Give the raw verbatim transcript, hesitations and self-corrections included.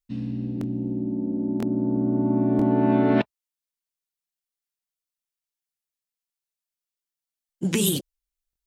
B